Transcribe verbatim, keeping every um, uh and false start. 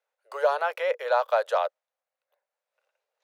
Guyana کے علاقہ جات